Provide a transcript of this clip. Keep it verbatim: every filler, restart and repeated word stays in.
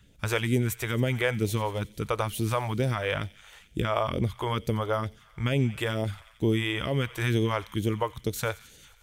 aga see oli kindlasti ka mängija enda soov, et ta tahab seda sammu teha ja, ja noh, kui võtame ka mängija kui ameti seisukohalt, kui sul pakutakse